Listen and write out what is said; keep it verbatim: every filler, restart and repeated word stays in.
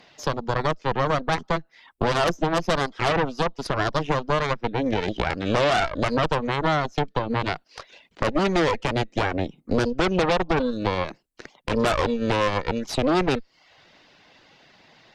احسن الدرجات في الرياضه البحته وناقصني مثلا حوالي بالظبط سبعتاشر درجه في الانجليش، يعني اللي هو لميتهم هنا سبتهم هنا. فدي كانت يعني من ضمن برضه ال ال السنين